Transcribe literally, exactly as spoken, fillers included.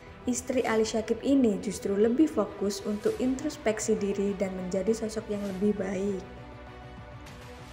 Istri Ali Syakib ini justru lebih fokus untuk introspeksi diri dan menjadi sosok yang lebih baik.